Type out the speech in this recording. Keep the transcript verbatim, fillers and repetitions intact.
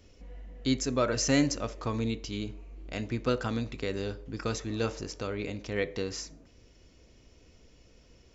it's about A sense of community and people coming together because we love the story and characters